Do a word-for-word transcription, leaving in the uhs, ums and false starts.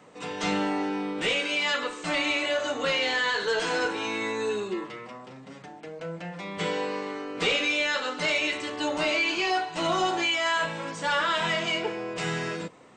Maybe I'm afraid of the way I love you. Maybe I'm amazed at the way you pull me out from time.